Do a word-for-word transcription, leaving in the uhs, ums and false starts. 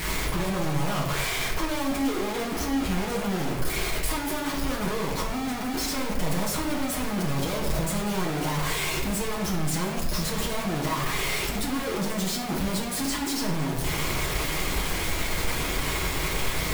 이번에는요, 폴란드 오염품 변호사는 삼성화폐으로 검은연금 투자했다가 손해본 사람들에게 보상해야 합니다. 이재용 부회장 구속해야 합니다. 유튜브에 의견 주신 배준수 청취자분,